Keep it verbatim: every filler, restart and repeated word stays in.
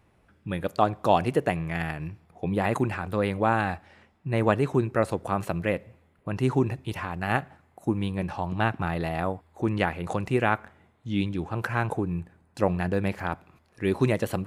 เหมือนกับตอนก่อนที่จะแต่งงานผมอยากให้คุณถามตัวเองว่าในวันที่คุณประสบความสำเร็จวันที่คุณมีฐานะคุณมีเงินทองมากมายแล้วคุณอยากเห็นคนที่รักยืนอยู่ข้างๆคุณตรงนั้นด้วยไหมครับหรือคุณอยากจะสำ